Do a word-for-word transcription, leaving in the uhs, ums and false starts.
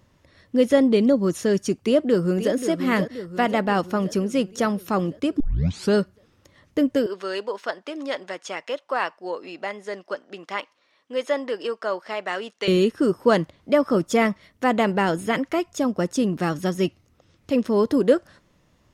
Người dân đến nộp hồ sơ trực tiếp được hướng dẫn xếp hàng và đảm bảo phòng chống dịch trong phòng tiếp hồ sơ. Tương tự với bộ phận tiếp nhận và trả kết quả của Ủy ban nhân dân quận Bình Thạnh, người dân được yêu cầu khai báo y tế, khử khuẩn, đeo khẩu trang và đảm bảo giãn cách trong quá trình vào giao dịch. Thành phố Thủ Đức